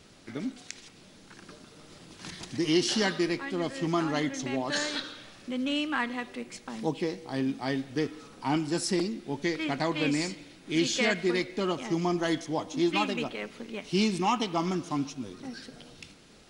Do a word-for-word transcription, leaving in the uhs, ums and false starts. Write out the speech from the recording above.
The Asia Director of Human Rights Watch. The name I'll have to expunge. Okay, I'll, I'll, they, I'm just saying, okay, please, cut out the name. Asia Director of yes. Human Rights Watch. He is not a, careful, yes. he is not a government functionary. That's okay.